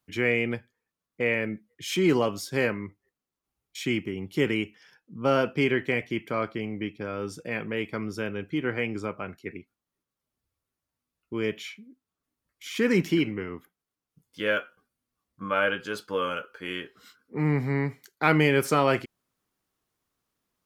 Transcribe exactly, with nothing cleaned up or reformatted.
Jane, and she loves him, she being Kitty, but Peter can't keep talking because Aunt May comes in and Peter hangs up on Kitty. Which, shitty teen move. Yep. Might have just blown it, Pete. Mm-hmm. I mean, it's not like